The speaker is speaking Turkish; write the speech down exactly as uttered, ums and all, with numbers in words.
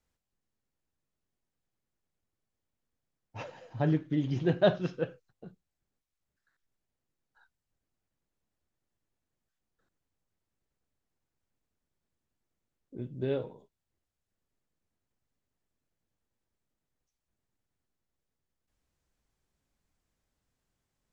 Haluk Bilginer. Ne?